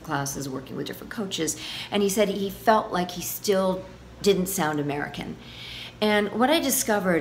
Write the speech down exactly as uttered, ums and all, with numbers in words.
classes, working with different coaches, and he said he felt like he still didn't sound American. And what I discovered